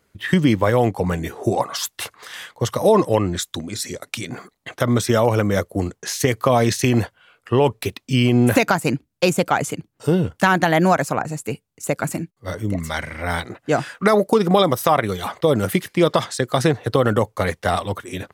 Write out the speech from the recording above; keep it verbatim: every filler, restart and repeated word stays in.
hyvin vai onko mennyt huonosti, koska on onnistumisiakin. Tämmöisiä ohjelmia kuin Sekaisin, Locked In. Sekaisin, ei sekaisin. Hmm. Tämä on tälleen nuorisolaisesti sekaisin. Mä ymmärrän. Joo. Nämä on kuitenkin molemmat sarjoja. Toinen on fiktiota, Sekaisin, ja toinen dokkari, tämä Locked In.